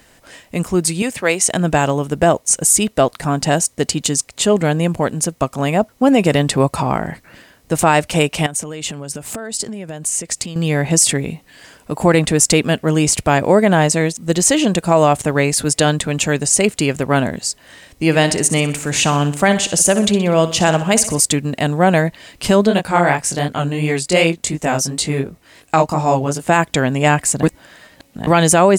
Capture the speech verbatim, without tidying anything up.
Includes a youth race and the Battle of the Belts, a seatbelt contest that teaches children the importance of buckling up when they get into a car. The five K cancellation was the first in the event's sixteen-year history. According to a statement released by organizers, the decision to call off the race was done to ensure the safety of the runners. The event is named for Sean French, a seventeen-year-old Chatham High School student and runner killed in a car accident on New Year's Day, two thousand two. Alcohol was a factor in the accident. The run is always